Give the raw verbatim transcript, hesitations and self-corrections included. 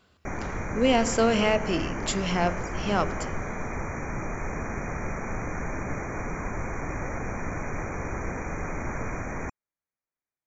We are so happy to have helped.